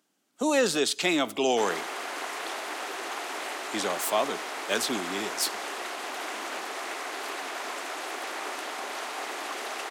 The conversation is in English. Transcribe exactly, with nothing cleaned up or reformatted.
Who is this King of glory? He's our Father. That's who he is.